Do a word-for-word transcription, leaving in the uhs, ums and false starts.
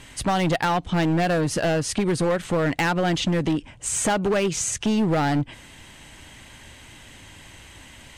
Responding to Alpine Meadows, a ski resort, for an avalanche near the Subway Ski Run.